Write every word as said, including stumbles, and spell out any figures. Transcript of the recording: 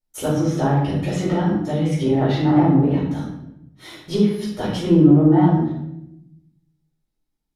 Känslan så stark att presidenter riskerar sina ämbeten. Gifta kvinnor och män.